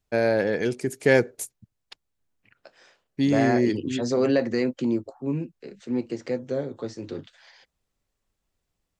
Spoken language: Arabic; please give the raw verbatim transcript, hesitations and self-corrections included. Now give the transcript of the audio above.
آه الكيت كات. ده يعني مش في عايز اقول لك، ده يمكن يكون فيلم الكيت كات ده كويس انت قلت.